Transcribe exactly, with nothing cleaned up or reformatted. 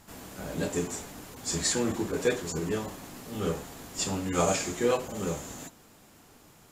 euh, la tête. C'est que si on lui coupe la tête, ça veut dire on meurt. Si on lui arrache le cœur, on meurt.